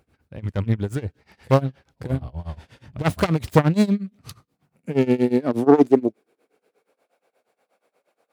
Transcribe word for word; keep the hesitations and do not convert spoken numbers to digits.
הם מתאמנים לזה. כן, כן. דווקא המקצוענים עברו את זה מוקדם.